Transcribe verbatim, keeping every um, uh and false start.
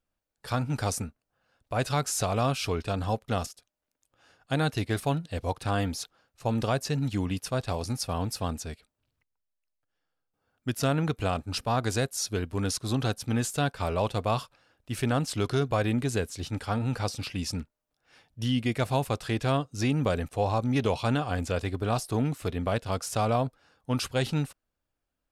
Krankenkassen. Beitragszahler schultern Hauptlast. Ein Artikel von Epoch Times vom dreizehnten Juli zweitausendzweiundzwanzig. Mit seinem geplanten Spargesetz will Bundesgesundheitsminister Karl Lauterbach die Finanzlücke bei den gesetzlichen Krankenkassen schließen. Die G K V-Vertreter sehen bei dem Vorhaben jedoch eine einseitige Belastung für den Beitragszahler und sprechen